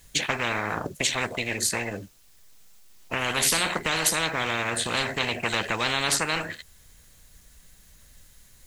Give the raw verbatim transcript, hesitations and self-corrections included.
مفيش حاجة مفيش حاجة بتيجي للسهل. آه بس أنا كنت عايز أسألك على سؤال تاني كده. طب أنا مثلا